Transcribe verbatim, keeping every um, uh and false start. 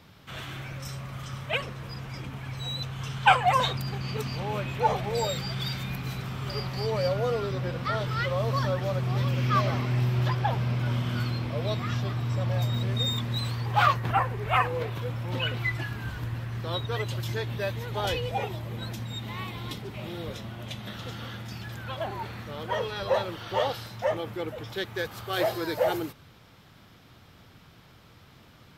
boy, good boy. Good boy. I want a little bit of punch, but I also want to keep the count. I want the sheep to come out to me. Good boy, good boy. So I've got to protect that space. Good boy. So I'm not allowed to let them cross, and I've got to protect that space where they're coming.